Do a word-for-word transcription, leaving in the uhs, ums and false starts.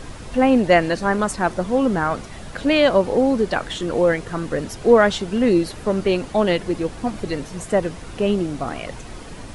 Plain then that I must have the whole amount, clear of all deduction or encumbrance, or I should lose from being honoured with your confidence instead of gaining by it.